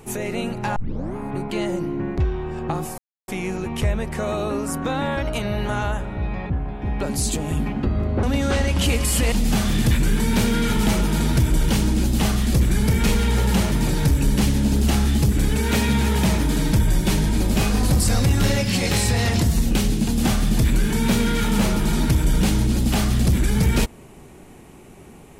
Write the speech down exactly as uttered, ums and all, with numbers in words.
fading out again. I feel the chemicals burn in my bloodstream. Tell me when it kicks in. Tell me when it kicks in.